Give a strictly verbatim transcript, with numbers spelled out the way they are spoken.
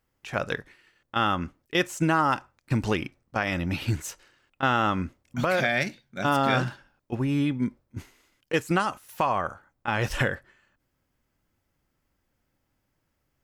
each other. Um, it's not complete by any means. Um, but, okay, that's uh, good. We, it's not far either.